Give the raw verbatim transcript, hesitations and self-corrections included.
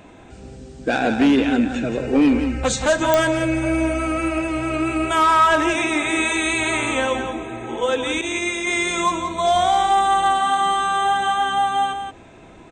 بأبي أنت وأمي. أشهد أن علي ولي